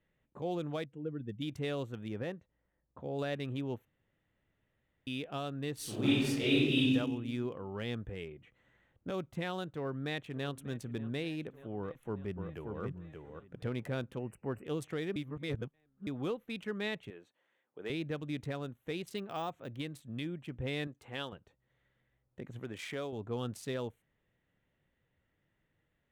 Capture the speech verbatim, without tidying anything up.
Cole and White delivered the details of the event, Cole adding he will be on this week's A E W Rampage. No talent or match announcements have been made for Forbidden Door, but Tony Khan told Sports Illustrated he will feature matches with A E W talent facing off against New Japan talent. Tickets for the show will go on sale